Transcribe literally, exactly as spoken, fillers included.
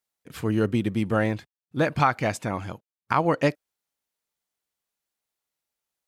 for your B two B brand? Let Podcast Town help. Our ex-